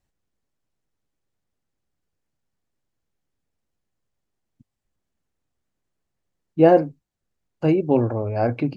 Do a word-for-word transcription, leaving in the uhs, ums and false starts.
यार सही बोल रहे हो यार, क्योंकि